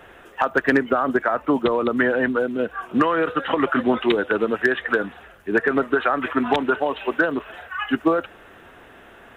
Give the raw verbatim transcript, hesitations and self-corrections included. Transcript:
حتى كان يبدا عندك عتوقه ولا نوير تدخل لك البونتوات، هذا ما فيهاش كلام. اذا كان ما تبداش عندك من بون ديفونس قدامك